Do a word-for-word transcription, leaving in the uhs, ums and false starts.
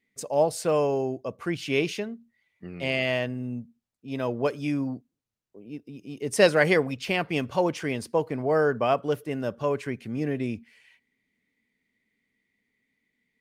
It's also appreciation. Mm. And, you know, what you, it says right here, we champion poetry and spoken word by uplifting the poetry community.